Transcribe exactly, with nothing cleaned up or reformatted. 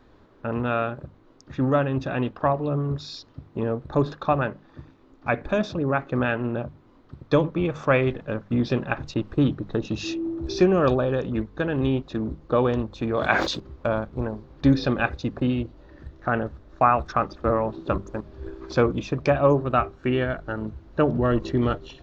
And uh, if you run into any problems, you know, post a comment. I personally recommend that don't be afraid of using F T P, because you sh sooner or later you're gonna need to go into your F T P, uh, you know, do some F T P kind of file transfer or something. So you should get over that fear and don't worry too much.